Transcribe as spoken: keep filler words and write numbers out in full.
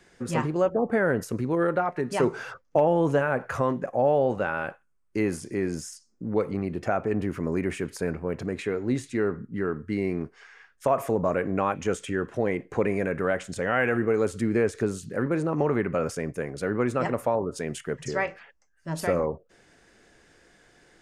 Some yeah. people have no parents. Some people are adopted. Yeah. So all that, com- all that is is what you need to tap into from a leadership standpoint to make sure at least you're you're being thoughtful about it, not just to your point, putting in a direction saying, all right, everybody, let's do this, because everybody's not motivated by the same things. Everybody's not yep. going to follow the same script That's here. Right. That's so, right.